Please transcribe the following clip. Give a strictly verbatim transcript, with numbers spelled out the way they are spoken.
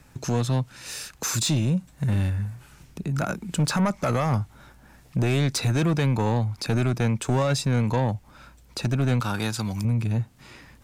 구워서 굳이 예, 나 좀 참았다가 내일 제대로 된 거, 제대로 된 좋아하시는 거 제대로 된 가게에서 먹는 게